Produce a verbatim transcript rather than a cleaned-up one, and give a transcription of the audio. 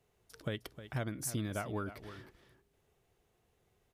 like, like haven't, haven't seen it at seen work. It at work.